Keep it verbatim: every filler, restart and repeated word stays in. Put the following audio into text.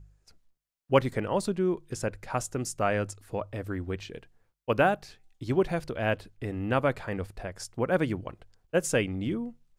What you can also do is set custom styles for every widget. For that, you would have to add another kind of text, whatever you want. Let's say new